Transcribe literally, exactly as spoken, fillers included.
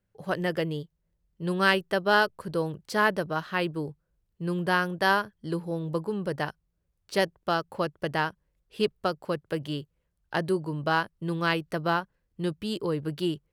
ꯍꯣꯠꯅꯒꯅꯤ꯫ ꯅꯨꯡꯉꯥꯏꯇꯕ ꯈꯨꯗꯣꯡꯆꯥꯗꯕ ꯍꯥꯏꯕꯨ ꯅꯨꯡꯗꯥꯡꯗ ꯂꯨꯍꯣꯡꯕꯒꯨꯝꯕꯗ ꯆꯠꯄ ꯈꯣꯠꯄꯗ ꯍꯤꯞꯄ ꯈꯣꯠꯄꯒꯤ ꯑꯗꯨꯒꯨꯝꯕ ꯅꯨꯡꯉꯥꯏꯇꯕ ꯅꯨꯄꯤ ꯑꯣꯏꯕꯒꯤ